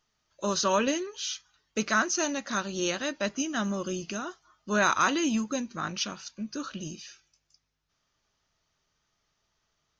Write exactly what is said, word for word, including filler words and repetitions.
Osolinj begann seine Karriere bei Dinamo Riga, wo er alle Jugendmannschaften durchlief.